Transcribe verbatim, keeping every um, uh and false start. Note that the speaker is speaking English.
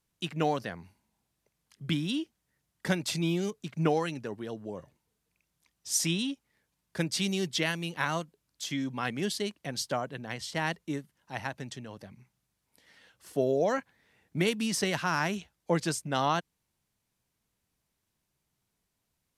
ignore them. B, continue ignoring the real world. C, continue jamming out to my music and start a nice chat if I happen to know them. Four, maybe say hi or just nod